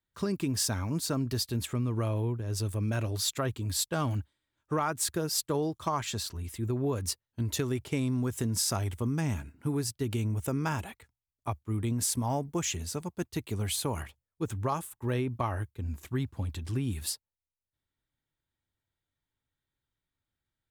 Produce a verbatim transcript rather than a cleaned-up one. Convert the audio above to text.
clinking sound some distance from the road as of a metal striking stone, Hradzka stole cautiously through the woods until he came within sight of a man who was digging with a mattock, uprooting small bushes of a particular sort, with rough gray bark and three-pointed leaves.